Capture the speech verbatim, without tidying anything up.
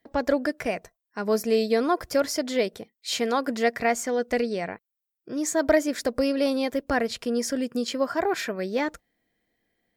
подруга Кэт, а возле ее ног терся Джеки, щенок Джек Рассела Терьера. Не сообразив, что появление этой парочки не сулит ничего хорошего, я...